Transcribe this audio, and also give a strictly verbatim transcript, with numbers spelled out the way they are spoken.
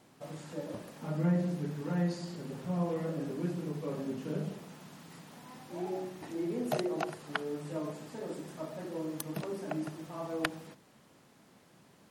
Embraces the grace and the power and the wisdom of God in the church. Mniej więcej od rozdziału trzeciego, czwartego do końca biskup Paweł